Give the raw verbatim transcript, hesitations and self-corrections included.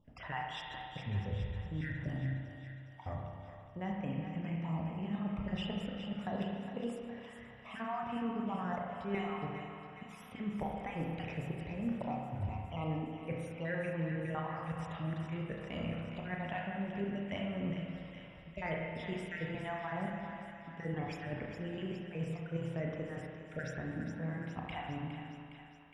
touched Ethan. Nothing in my fault. You know how precious and pleasant is. How do you not do a simple thing because it's painful? And it's scary when you know it's time to do the thing. Darn it, I want to do the thing. But he said, you know what? The nurse said, please basically said to this person who's there, okay,